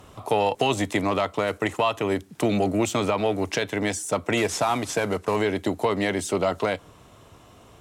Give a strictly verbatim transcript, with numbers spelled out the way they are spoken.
Ako pozitivno dakle, prihvatili tu mogućnost da mogu četiri mjeseca prije sami sebe provjeriti u kojoj mjeri su dakle,